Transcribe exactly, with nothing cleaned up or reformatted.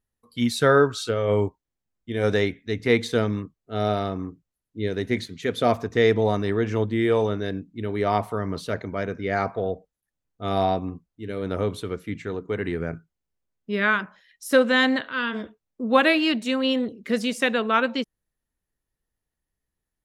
key serve. So, you know, they they take some, um, you know, they take some chips off the table on the original deal, and then, you know, we offer them a second bite at the apple, um, you know, in the hopes of a future liquidity event. Yeah. So then, um, what are you doing? Because you said a lot of these